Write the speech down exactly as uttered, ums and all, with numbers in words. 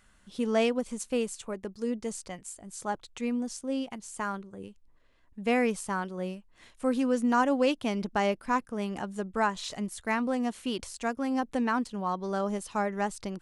He lay with his face toward the blue distance and slept dreamlessly and soundly, very soundly, for he was not awakened by a crackling of the brush and scrambling of feet struggling up the mountain wall below his hard resting